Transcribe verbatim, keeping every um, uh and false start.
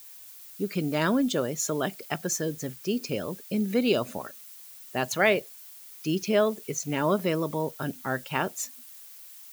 You can now enjoy select episodes of Detailed in video form. That's right, Detailed is now available on ARCAT's